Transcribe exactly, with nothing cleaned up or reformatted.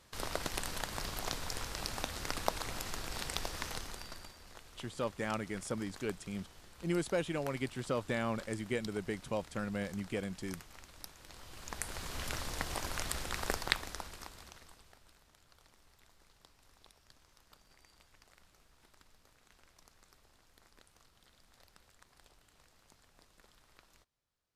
Get yourself down against some of these good teams. And you especially don't want to get yourself down as you get into the Big twelve tournament and you get into